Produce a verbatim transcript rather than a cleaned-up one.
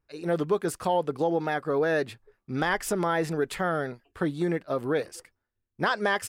you know, the book is called The Global Macro Edge, Maximizing Return Per Unit of Risk. Not maximizing